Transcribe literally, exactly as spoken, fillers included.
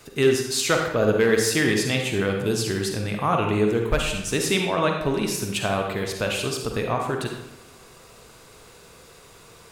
is struck by the very serious nature of visitors and the oddity of their questions. They seem more like police than child care specialists, but they offer to